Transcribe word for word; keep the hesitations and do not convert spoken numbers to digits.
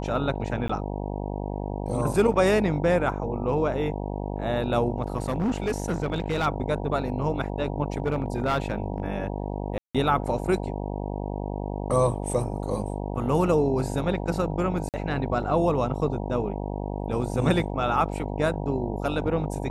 مش قال لك مش هنلعب. ونزلوا بيان امبارح واللي هو ايه آه لو ما اتخصموش لسه الزمالك هيلعب بجد بقى، لان هو محتاج ماتش بيراميدز ده عشان آه يلعب في افريقيا. اه فاهمك. اه اللي هو لو الزمالك كسب بيراميدز احنا هنبقى الاول وهناخد الدوري. لو الزمالك ما لعبش بجد وخلى بيراميدز